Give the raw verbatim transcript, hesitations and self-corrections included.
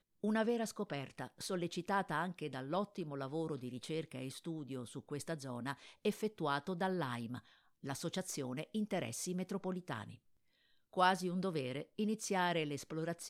Una vera scoperta, sollecitata anche dall'ottimo lavoro di ricerca e studio su questa zona effettuato dall'A I M, l'Associazione Interessi Metropolitani. Quasi un dovere iniziare l'esplorazione